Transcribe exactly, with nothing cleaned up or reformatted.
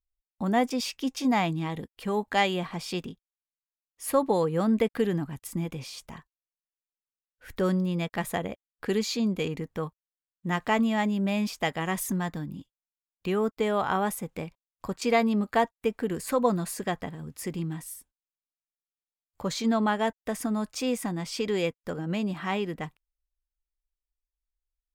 同じ敷地内にある教会へ走り、祖母を呼んでくるのが常でした。布団に寝かされ苦しんでいると、中庭に面したガラス窓に両手を合わせてこちらに向かってくる祖母の姿が映ります。腰の曲がったその小さなシルエットが目に入るだけ。